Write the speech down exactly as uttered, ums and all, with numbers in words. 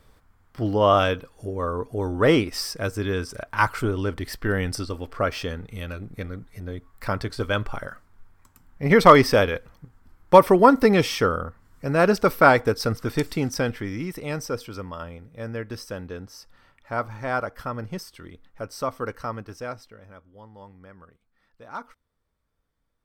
blood or or race as it is actually lived experiences of oppression in a in a, in the context of empire. And here's how he said it. But for one thing is sure, and that is the fact that since the fifteenth century, these ancestors of mine and their descendants have had a common history, had suffered a common disaster, and have one long memory. The actual